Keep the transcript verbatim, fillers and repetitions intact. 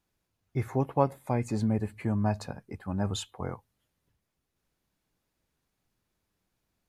If what one fights is made of pure matter, it will never spoil.